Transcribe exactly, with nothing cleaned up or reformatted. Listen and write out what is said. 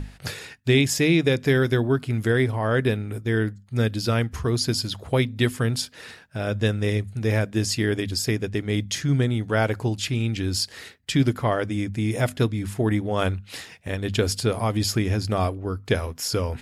They say that they're they're working very hard, and their the design process is quite different uh, than they they had this year. They just say that they made too many radical changes to the car, the the F W forty-one, and it just uh, obviously has not worked out. So